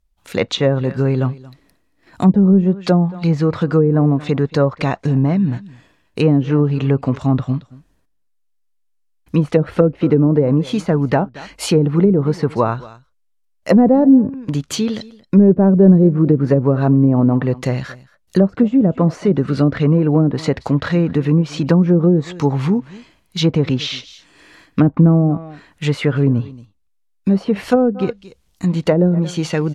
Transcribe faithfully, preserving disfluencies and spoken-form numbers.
Fletcher le goéland. En te rejetant, les autres goélands n'ont fait de tort qu'à eux-mêmes, et un jour ils le comprendront. Mister Fogg fit demander à Missis Aouda si elle voulait le recevoir. « Madame, dit-il, me pardonnerez-vous de vous avoir amené en Angleterre? Lorsque j'eus la pensée de vous entraîner loin de cette contrée devenue si dangereuse pour vous, j'étais riche. Maintenant, je suis ruiné. »« Monsieur Fogg, dit alors Missis Aouda,